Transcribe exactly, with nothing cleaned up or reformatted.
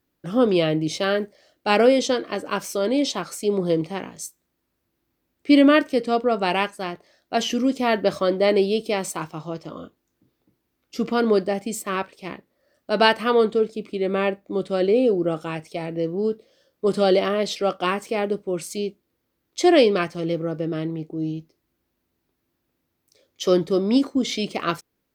ها می‌اندیشند برایشان از افسانه شخصی مهمتر است. پیرمرد کتاب را ورق زد و شروع کرد به خواندن یکی از صفحات آن. چوپان مدتی صبر کرد و بعد همانطور که پیرمرد مطالعه او را قطع کرده بود، مطالعه‌اش را قطع کرد و پرسید: چرا این مطالب را به من میگویید؟ چون تو میکوشی که اف...